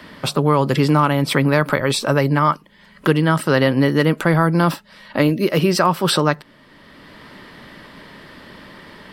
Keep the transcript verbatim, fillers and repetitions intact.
across the world that he's not answering their prayers. Are they not good enough? Or they didn't, they didn't pray hard enough? I mean, he's awful select.